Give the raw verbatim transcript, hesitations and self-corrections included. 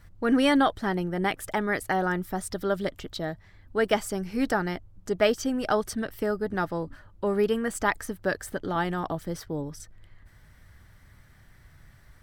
When we are not planning the next Emirates Airline Festival of Literature, we're guessing whodunit, debating the ultimate feel-good novel, or reading the stacks of books that line our office walls.